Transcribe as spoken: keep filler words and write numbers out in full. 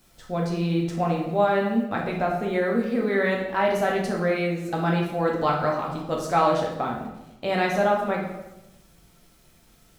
twenty twenty-one, I think that's the year we were in, I decided to raise money for the Black Girl Hockey Club Scholarship Fund. And I set off my